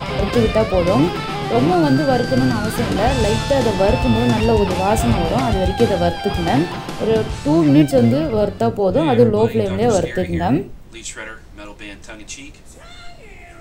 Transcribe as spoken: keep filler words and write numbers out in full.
எடுத்து விட்டால் போதும். ரொம்ப வந்து வறுக்கணும்னு அவசியம் இல்லை. லைட்டாக அதை வறுக்கும்போது நல்ல ஒரு வாசனை வரும். அது வரைக்கும் இதை வறுத்துக்குங்க. ஒரு டூ மினிட்ஸ் வந்து வறுத்தா போதும். அது லோ ஃப்ளேம்லேயே வறுத்துக்குங்க.